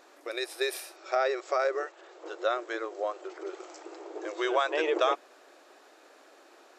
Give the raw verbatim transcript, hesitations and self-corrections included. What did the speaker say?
When it's this high in fiber, the dung beetle won't do good. And we want it dung.